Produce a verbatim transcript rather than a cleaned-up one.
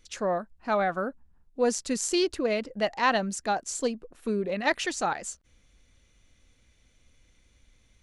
chore, however, was to see to it that Adams got sleep, food, and exercise.